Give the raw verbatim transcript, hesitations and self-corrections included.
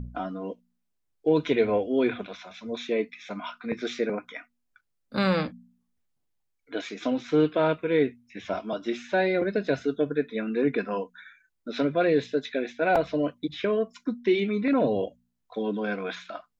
あの、多ければ多いほどさ、その試合ってさ、まあ、白熱してるわけやん。うん。だし、そのスーパープレイってさ、まあ実際俺たちはスーパープレイって呼んでるけど、そのバレーの人たちからしたら、その意表をつくって意味での行動やろうしさ。